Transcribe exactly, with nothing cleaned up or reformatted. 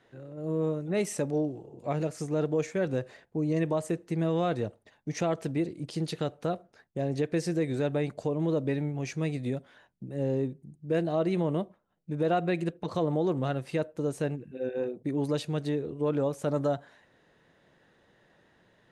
Ee, Neyse, bu ahlaksızları boş ver de bu yeni bahsettiğim ev var ya, üç artı bir, ikinci katta, yani cephesi de güzel, ben konumu da benim hoşuma gidiyor. Ee, Ben arayayım onu, bir beraber gidip bakalım, olur mu? Hani fiyatta da sen e, bir uzlaşmacı rolü ol, sana da